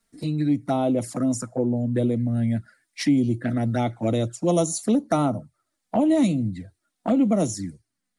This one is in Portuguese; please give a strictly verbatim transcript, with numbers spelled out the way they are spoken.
Ingrid, Itália, França, Colômbia, Alemanha, Chile, Canadá, Coreia do Sul, elas fletaram. Olha a Índia, olha o Brasil.